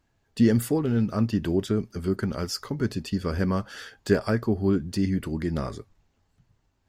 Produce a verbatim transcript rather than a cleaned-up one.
Die empfohlenen Antidote wirken als kompetitiver Hemmer der Alkoholdehydrogenase.